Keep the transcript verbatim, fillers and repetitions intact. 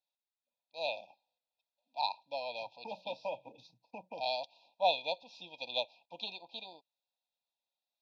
É. Ah, não, não, foi difícil. Ah, mano, não é possível, tá ligado? Porque ele, o que ele.